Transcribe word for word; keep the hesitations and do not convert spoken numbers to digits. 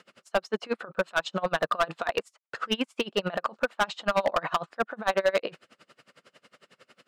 substitute for professional medical advice. Please seek a medical professional or healthcare provider if